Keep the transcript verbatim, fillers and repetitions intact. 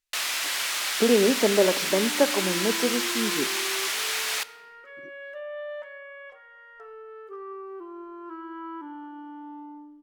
Plini també l'esmenta com un metge distingit.